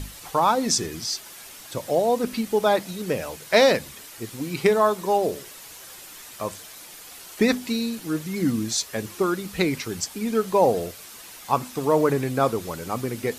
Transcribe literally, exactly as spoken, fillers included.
prizes to all the people that emailed. And if we hit our goal of fifty reviews and thirty patrons, either goal, I'm throwing in another one. And I'm going to get